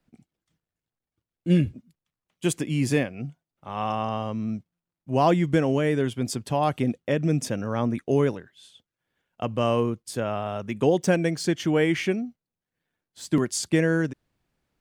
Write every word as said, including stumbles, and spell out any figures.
mm. just to ease in, um, while you've been away, there's been some talk in Edmonton around the Oilers about uh, the goaltending situation. Stuart Skinner,